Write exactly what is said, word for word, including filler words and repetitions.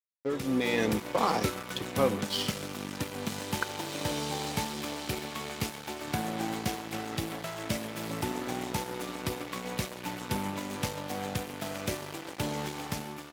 Ferdinand five to publish.